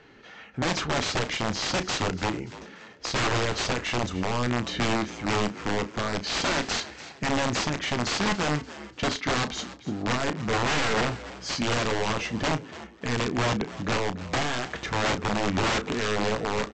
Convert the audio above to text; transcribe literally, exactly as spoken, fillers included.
And that's where section six would be. So we have sections one, two, three, four, five, six, and then section seven just drops right below Seattle, Washington, and it would go back toward the New York area or